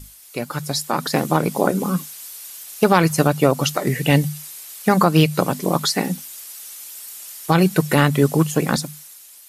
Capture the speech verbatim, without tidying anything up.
katsastaakseen valikoimaa ja valitsevat joukosta yhden, jonka viittovat luokseen. Valittu kääntyy kutsujansa